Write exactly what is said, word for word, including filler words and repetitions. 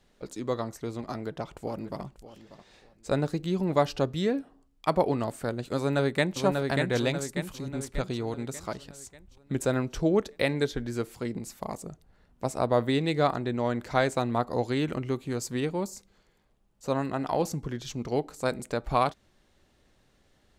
als Übergangslösung angedacht worden war. Seine Regierung war stabil, aber unauffällig und seine Regentschaft eine der längsten Friedensperioden des Reiches. Mit seinem Tod endete diese Friedensphase, was aber weniger an den neuen Kaisern Mark Aurel und Lucius Verus, sondern an außenpolitischem Druck seitens der Parther